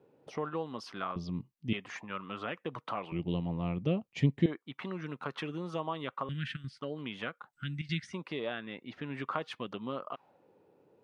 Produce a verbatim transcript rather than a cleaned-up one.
kontrollü olması lazım diye düşünüyorum özellikle bu tarz uygulamalarda. Çünkü ipin ucunu kaçırdığın zaman yakalama şansın olmayacak. Hani diyeceksin ki yani ipin ucu kaçmadı mı